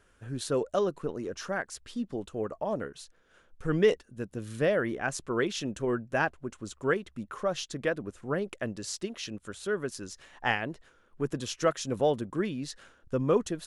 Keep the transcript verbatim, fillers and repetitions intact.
who so eloquently attracts people toward honors, permit that the very aspiration toward that which was great be crushed together with rank and distinction for services, and, with the destruction of all degrees, the motives